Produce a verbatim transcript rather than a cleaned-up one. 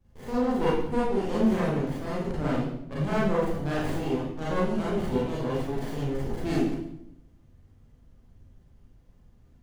Some of it quickly enjoyed despite the price, and hard work from that field not only understood the local seniors of food.